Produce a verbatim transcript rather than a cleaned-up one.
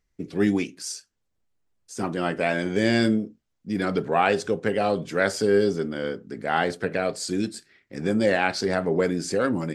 in three weeks, something like that. And then, you know, the brides go pick out dresses and the, the guys pick out suits. And then they actually have a wedding ceremony.